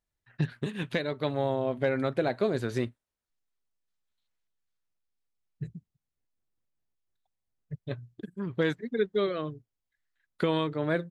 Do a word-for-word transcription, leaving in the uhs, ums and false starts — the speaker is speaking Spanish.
Pero como, pero no te la comes, ¿o sí? Pues sí, pero es como, como comer